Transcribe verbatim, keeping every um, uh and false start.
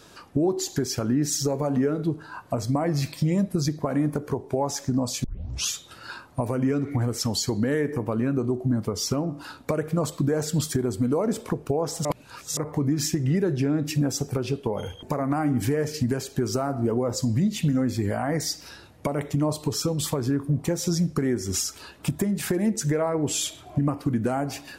Outros especialistas avaliando as mais de quinhentas e quarenta propostas que nós tivemos, avaliando com relação ao seu mérito, avaliando a documentação, para que nós pudéssemos ter as melhores propostas para poder seguir adiante nessa trajetória. O Paraná investe, investe pesado, e agora são vinte milhões de reais, para que nós possamos fazer com que essas empresas, que têm diferentes graus de maturidade,